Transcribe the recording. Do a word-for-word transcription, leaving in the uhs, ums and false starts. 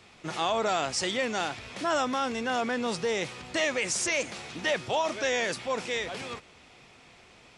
Ahora se llena nada más ni nada menos de T V C Deportes, porque